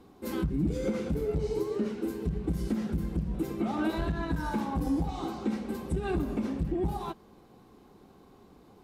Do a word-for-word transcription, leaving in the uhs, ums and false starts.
One, two, one.